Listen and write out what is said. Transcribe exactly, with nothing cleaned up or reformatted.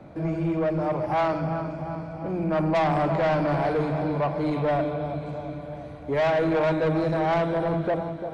والأرحام إن الله كان عليكم رقيبا. يا أيها الذين آمنوا اتقوا